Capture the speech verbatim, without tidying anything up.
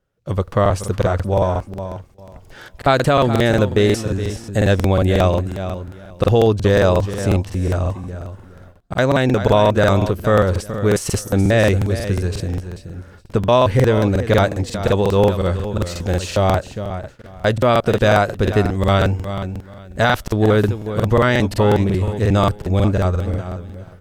of across the back wall. Cartel ran the bases and everyone yelled. The whole jail seemed to yell. I lined the ball down to first where Sister May was positioned. The ball hit her in the gut and she doubled over like she'd been shot. I dropped the bat but didn't run. Afterward, O'Brien told me it knocked the wind out of her.